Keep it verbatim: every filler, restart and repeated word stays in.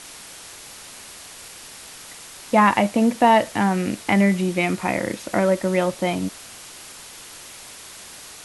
Yeah, I think that, um, energy vampires are, like, a real thing.